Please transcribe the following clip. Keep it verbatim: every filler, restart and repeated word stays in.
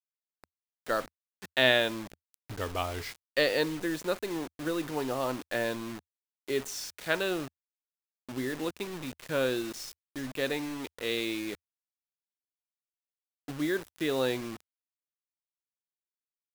garbage. And garbage. And, and there's nothing really going on, and it's kind of weird looking because you're getting a weird feeling